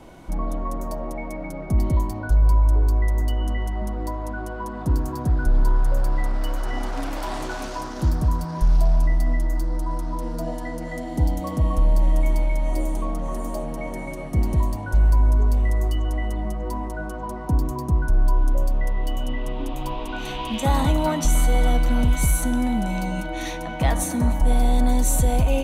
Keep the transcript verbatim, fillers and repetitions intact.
Darling, won't you sit up and listen to me? I've got something to say.